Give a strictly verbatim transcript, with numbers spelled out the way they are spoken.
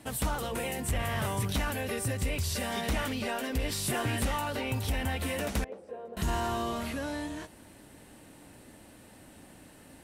I'm swallowing down to counter this addiction. You got me on a mission. Tell me, darling, can I get a break somehow? Could